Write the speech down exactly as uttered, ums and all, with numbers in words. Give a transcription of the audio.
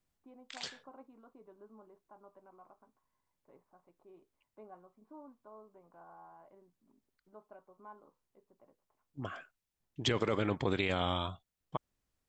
tiene chance de corregirlos y a ellos les molesta no tener la razón. Entonces hace que vengan los insultos, venga el, los tratos malos, etcétera, etcétera. Bah, yo creo que no podría